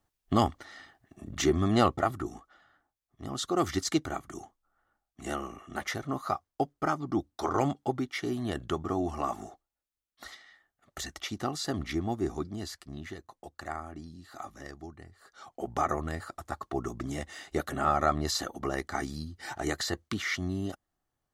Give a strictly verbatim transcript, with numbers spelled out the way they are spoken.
No, Jim měl pravdu. Měl skoro vždycky pravdu. Měl na Černocha opravdu kromobyčejně dobrou hlavu. Předčítal jsem Jimovi hodně z knížek o králích a vévodech, o baronech a tak podobně, jak náramně se oblékají a jak se pyšní